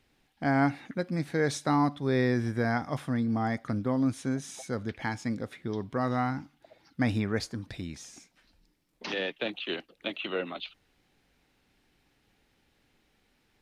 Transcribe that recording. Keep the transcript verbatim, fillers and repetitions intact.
Uh, let me first start with uh, offering my condolences of the passing of your brother. May he rest in peace. Yeah, thank you. Thank you very much.